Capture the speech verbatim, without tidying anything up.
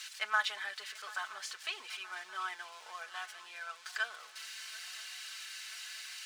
Imagine how difficult that must have been if you were a nine or, or eleven year old girl.